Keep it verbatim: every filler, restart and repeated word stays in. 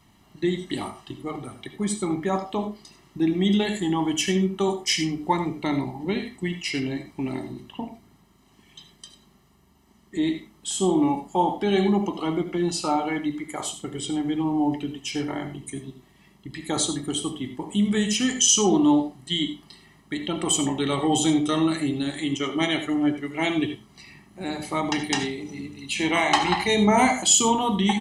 dei piatti. Guardate, questo è un piatto del millenovecentocinquantanove, qui ce n'è un altro, e sono opere, uno potrebbe pensare di Picasso perché se ne vedono molte di ceramiche di, di Picasso di questo tipo, invece sono di, beh, tanto sono della Rosenthal in, in Germania, che è una delle più grandi eh, fabbriche di, di, di ceramiche, ma sono di